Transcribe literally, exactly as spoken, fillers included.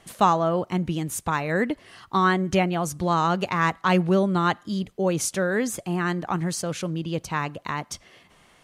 follow and be inspired on Danielle's blog at I Will Not Eat Oysters and on her social media tag at